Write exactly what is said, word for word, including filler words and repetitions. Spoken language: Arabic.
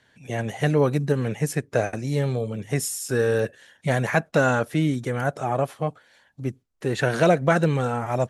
يعني حلوة جدا من حيث التعليم ومن حيث آه، يعني حتى في جامعات أعرفها بتشغلك بعد ما على